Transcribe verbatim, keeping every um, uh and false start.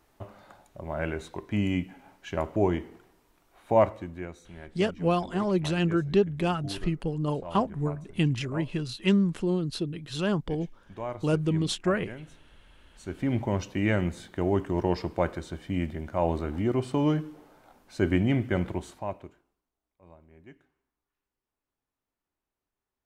mai ales copiii, și apoi Yet, while Alexander did God's people no outward injury, his influence and example led them astray. Să fim conștienți că ochiul roșu poate să fie din cauza virusului, să venim pentru sfaturi la medic.